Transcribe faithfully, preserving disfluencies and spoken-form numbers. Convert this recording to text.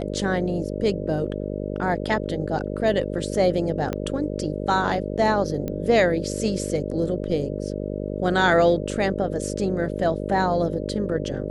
a Chinese pig boat. Our captain got credit for saving about twenty-five thousand very seasick little pigs when our old tramp of a steamer fell foul of a timber junk.